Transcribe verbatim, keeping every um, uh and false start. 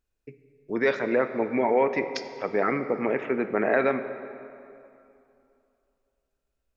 ودي اخليها في مجموع واطي. طب يا عم، طب ما افرض البني ادم